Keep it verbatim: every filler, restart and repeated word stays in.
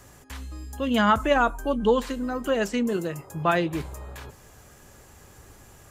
तो यहाँ पे आपको दो सिग्नल तो ऐसे ही मिल गए बाय के।